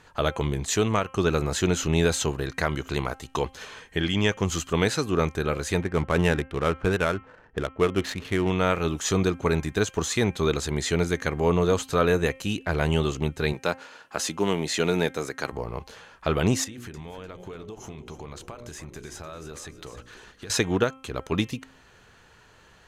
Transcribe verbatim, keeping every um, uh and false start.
a la Convención Marco de las Naciones Unidas sobre el Cambio Climático. En línea con sus promesas durante la reciente campaña electoral federal, el acuerdo exige una reducción del cuarenta y tres por ciento de las emisiones de carbono de Australia de aquí al año dos mil treinta, así como emisiones netas de carbono. Albanese firmó el acuerdo junto con las partes interesadas del sector y asegura que la política